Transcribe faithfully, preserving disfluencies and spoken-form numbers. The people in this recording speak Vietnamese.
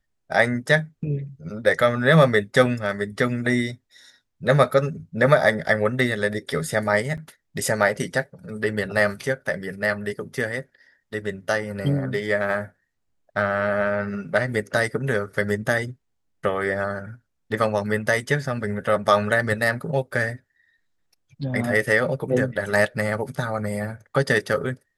Anh chắc Ừ. để coi nếu mà miền Trung à, miền Trung đi, nếu mà có nếu mà anh anh muốn đi là đi kiểu xe máy á, đi xe máy thì chắc đi miền Nam trước, tại miền Nam đi cũng chưa hết. Đi miền Tây nè, Ừ. đi à, à, đấy miền Tây cũng được, về miền Tây rồi à, đi vòng vòng miền Tây trước xong mình rồi vòng ra miền Nam cũng ok. Anh Rồi. thấy thế cũng cũng được, Đà Lạt nè, Vũng Tàu nè, có chơi chữ.